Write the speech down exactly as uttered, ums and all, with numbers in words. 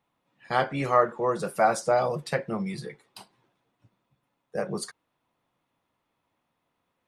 Happy hardcore is a fast style of techno music that was